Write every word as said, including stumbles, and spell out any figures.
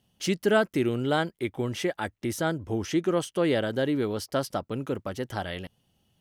चित्रा थिरुनलान एकुणशे आठ्तीसांत भौशीक रस्तो येरादारी वेवस्था स्थापन करपाचें थारायलें.